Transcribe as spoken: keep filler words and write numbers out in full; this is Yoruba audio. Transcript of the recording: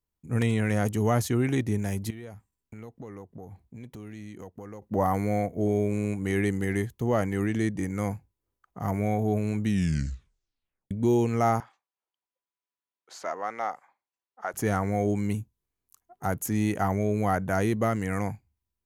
rin ìrìnàjò wá sí orílẹ̀-èdè Nàìjíríà lọ́pọ̀lọpọ̀ nítorí ọ̀pọ̀lọpọ̀ àwọn ohun mèremère tó wà ní orílẹ̀-èdè náà. Àwọn ohun bíi igbó ńlá, savannah àti àwọn omi àti àwọn ohun àdáyébá mìíràn.